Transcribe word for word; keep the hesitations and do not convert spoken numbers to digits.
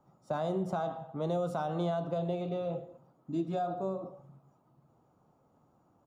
sign साठ मैंने वो सारणी याद करने के लिए दी थी आपको,